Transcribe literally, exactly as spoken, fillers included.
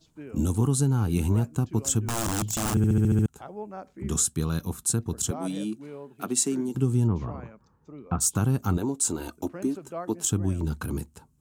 Novorozená jehňata potřebují nejdříve. Dospělé ovce potřebují, aby se jim někdo věnoval. A staré a nemocné opět potřebují nakrmit.